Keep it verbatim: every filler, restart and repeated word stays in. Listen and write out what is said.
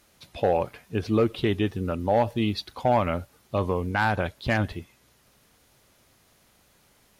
Westport is located in the northeast corner of Oneida County.